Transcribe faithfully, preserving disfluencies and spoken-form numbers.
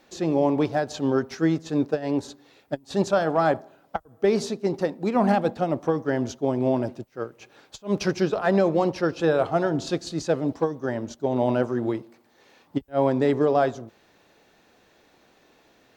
on, we had some retreats and things. And since I arrived, our basic intent, we don't have a ton of programs going on at the church. Some churches, I know one church that had one hundred sixty-seven programs going on every week. You know, and they realized